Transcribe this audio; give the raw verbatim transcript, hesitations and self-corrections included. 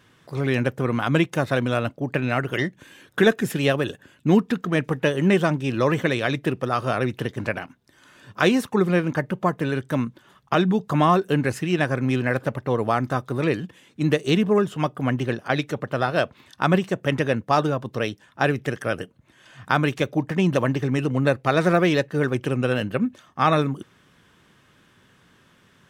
குரலை நடத்தி வரும் அமெரிக்கா தலைமையிலான கூட்டணி நாடுகள் கிழக்கு சிரியாவில் நூற்றுக்கும் மேற்பட்ட எண்ணெய் தாங்கி லொரிகளை அளித்திருப்பதாக அறிவித்திருக்கின்றன. ஐஎஸ் குழுவினரின் கட்டுப்பாட்டில் இருக்கும் அல்பு கமால் என்ற சிறிய நகரின் மீது நடத்தப்பட்ட ஒரு வான் தாக்குதலில் இந்த எரிபொருள் சுமக்கும் வண்டிகள் அளிக்கப்பட்டதாக அமெரிக்க பென்டகன் பாதுகாப்புத்துறை அறிவித்திருக்கிறது. அமெரிக்க கூட்டணி இந்த வண்டிகள் மீது முன்னர் பல தடவை இலக்குகள் வைத்திருந்தன என்றும், ஆனால்